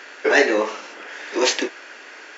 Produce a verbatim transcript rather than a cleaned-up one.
I know. It was stupid.